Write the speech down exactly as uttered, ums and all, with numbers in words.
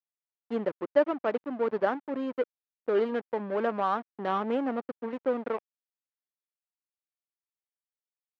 இந்த புத்தகம் படிக்கும் போதுதான் புரியுது, தொழில்நுட்பம் மூலமா நாமே நமக்கு குழி தோன்றோம்.